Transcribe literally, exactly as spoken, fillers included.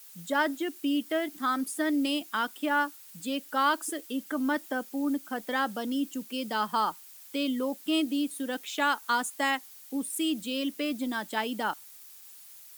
जज्ज Peter Thompson ने आखेआ जे cocks इक म्हत्तवपूर्ण खतरा बनी चुके दा हा ते लोकें दी सुरक्षा आस्तै उस्सी जेल भेजना चाहिदा।